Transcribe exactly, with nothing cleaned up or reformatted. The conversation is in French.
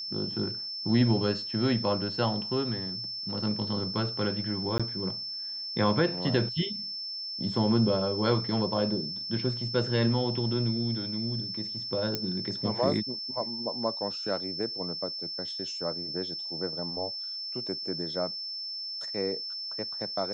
Heu, ce oui, bon, bah, si tu veux, ils parlent de ça entre eux, mais moi, ça me concerne pas, c'est pas la vie que je vois et puis voilà. Et en fait, petit à Ouais. petit, ils sont en mode, bah, ouais, OK, on va parler de de de choses qui se passent réellement autour de nous, de nous, de qu'est-ce qui se passe, de qu'est-ce qu'on Non, moi, fait. moi, moi- moi, quand je suis arrivé, pour ne pas te cacher, je suis arrivé, j'ai trouvé vraiment, tout était déjà très, très préparé.